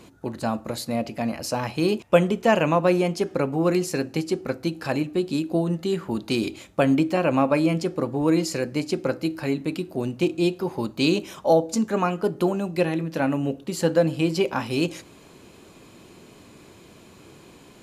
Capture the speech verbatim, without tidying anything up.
पुढचा प्रश्न या ठिकाणी असा आहे, पंडिता रमाबाई यांचे प्रभूवरील श्रद्धेचे प्रतीक खालीलपैकी कोणते होते? पंडिता रमाबाई यांचे प्रभूवरील श्रद्धेचे प्रतीक खालीलपैकी कोणते एक होते? ऑप्शन क्रमांक दोन योग्य राहील मित्रांनो, मुक्ती सदन हे जे आहे